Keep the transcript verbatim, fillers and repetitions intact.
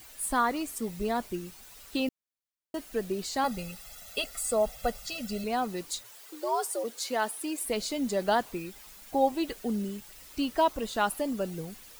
ਸਾਰੇ ਸੂਬਿਆਂ ਤੇ ਕੇਂਦਰੀ ਪ੍ਰਦੇਸ਼ਾਂ ਦੇ ਇੱਕ ਸੌ ਪੱਚੀ ਜ਼ਿਲ੍ਹਿਆਂ ਵਿੱਚ ਦੋ ਸੌ ਛਿਆਸੀ ਸੈਸ਼ਨ ਜਗ੍ਹਾ ਤੇ ਕੋਵਿਡ ਉੱਨੀ ਟੀਕਾ ਪ੍ਰਸ਼ਾਸਨ ਵੱਲੋਂ